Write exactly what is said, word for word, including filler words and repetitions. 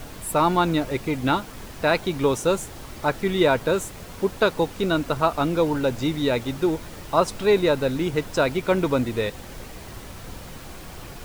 ಸಾಮಾನ್ಯ echidna, Tachyglossus, aculeatus ಪುಟ್ಟ ಕೊಕ್ಕಿನಂತಹ ಅಂಗವುಳ್ಳ ಜೀವಿಯಾಗಿದ್ದು ಆಸ್ಟ್ರೇಲಿಯಾದಲ್ಲಿ ಹೆಚ್ಚಾಗಿ ಕಂಡುಬಂದಿದೆ.